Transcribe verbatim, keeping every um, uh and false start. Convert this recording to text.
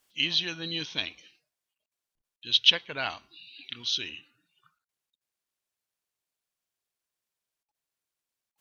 Easier than you think. Just check it out. You'll see.